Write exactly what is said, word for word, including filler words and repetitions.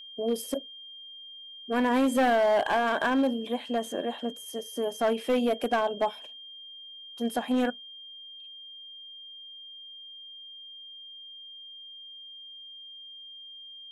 والص- وانا عايزة أ- اعمل رحلة رحلة س- س- صيفية كده على البحر. تنصحيني أروح؟